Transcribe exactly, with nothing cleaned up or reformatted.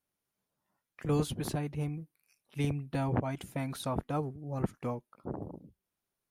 Close beside him gleamed the white fangs of the wolf-dog.